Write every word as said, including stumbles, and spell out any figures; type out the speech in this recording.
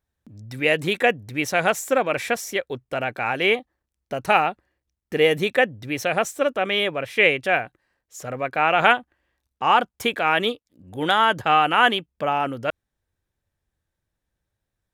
द्व्यधिकद्विसहस्रवर्षस्य उत्तरकाले तथा त्र्यधिकद्विसहस्रतमे वर्षे च सर्वकारः आर्थिकानि गुणाधानानि प्रानुदत्।